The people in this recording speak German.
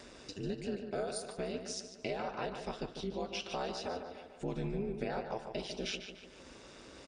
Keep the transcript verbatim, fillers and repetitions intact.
Little Earthquakes eher einfache Keyboard-Streicher wurde nun Wert auf echte